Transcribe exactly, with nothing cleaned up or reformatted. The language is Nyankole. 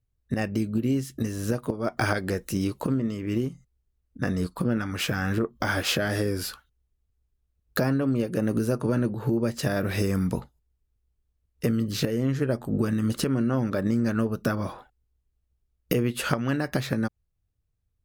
na digurizi niziza kuba ahagati y'ikumi n'ibiri na ikumi na mushanju aha shaaha ezo. Kandi omuyaga niguza kuba niguhuuba kyaruhembo. Emigisha y'enjura kugwa ni mikye munonga ninga n'obutabaho. Ebicu hamwe n'akashana